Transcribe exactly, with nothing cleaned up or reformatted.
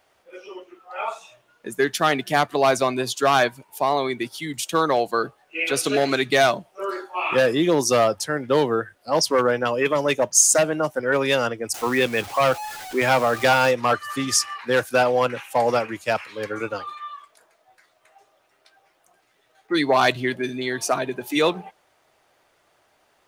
as they're trying to capitalize on this drive following the huge turnover just a moment ago. Yeah, Eagles uh, turned it over elsewhere right now. Avon Lake up seven nothing early on against Berea Mid Park. We have our guy, Mark Thies, there for that one. Follow that recap later tonight. Three wide here to the near side of the field.